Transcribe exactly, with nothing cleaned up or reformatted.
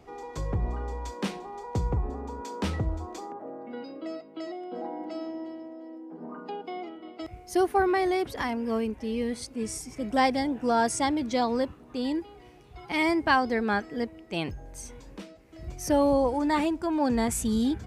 So for my lips, I'm going to use this Glide and Gloss Semi-Gel Lip Tint and Powder Matte Lip Tint. So, unahin ko muna si